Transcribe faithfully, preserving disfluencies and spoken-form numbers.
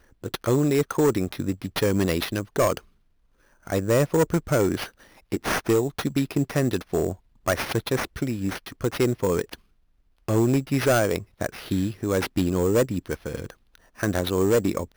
but only according to the determination of God. I therefore propose it still to be contended for by such as please to put in for it, only desiring that he who has been already preferred, and has already ob